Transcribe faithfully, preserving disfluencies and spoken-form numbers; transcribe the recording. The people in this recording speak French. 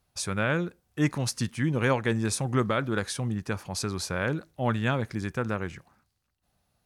et constitue une réorganisation globale de l'action militaire française au Sahel en lien avec les États de la région.